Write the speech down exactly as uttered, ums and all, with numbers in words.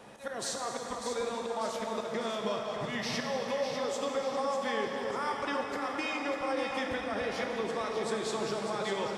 Defensado para goleirão do Vasco da Gama, Michel Douglas, número nove, abre o caminho para a equipe da região dos Lagos em São Januário.